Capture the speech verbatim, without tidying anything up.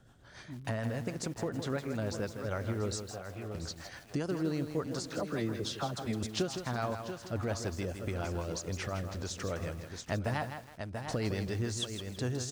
And I think it's important to recognize that, that our heroes are heroes. The other really important discovery that shocked me was just how aggressive the F B I was in trying to destroy him. And that, and that played into his, into his